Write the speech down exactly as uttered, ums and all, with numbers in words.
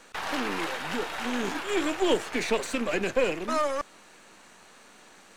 Ihre Wurf geschossen, meine Herren.